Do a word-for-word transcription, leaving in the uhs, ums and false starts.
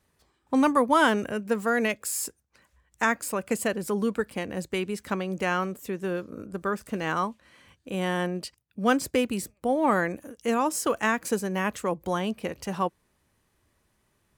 Well, number one, the Vernix acts, like I said, as a lubricant as baby's coming down through the, the birth canal. And once baby's born, it also acts as a natural blanket to help